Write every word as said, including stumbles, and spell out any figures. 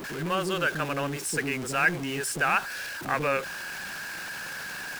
immer so, da kann man auch nichts dagegen sagen, die ist da, aber